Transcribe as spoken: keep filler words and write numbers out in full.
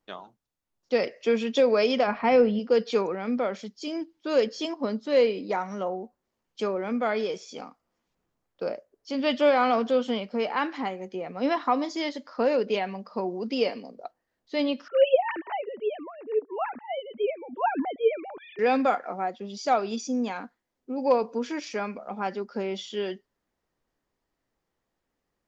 行，对，就是这唯一的，还有一个九人本儿是金醉惊魂醉阳楼，九人本儿也行。对，金醉醉阳楼就是你可以安排一个 D M，因为豪门系列是可有 D M 可无 D M 的，所以你可以安排一个 D M， 也可以不安排一个 D M， 不安排 D M。十人本儿的话就是孝仪新娘，如果不是十人本儿的话，就可以是